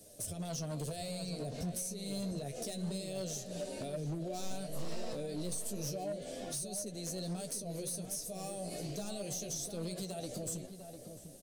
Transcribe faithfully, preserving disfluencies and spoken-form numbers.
Fromage en grains, la poutine, la canneberge, euh, l'oie, euh, l'esturgeon. Ça, c'est des éléments qui sont ressortis forts dans la recherche historique et dans les consultations.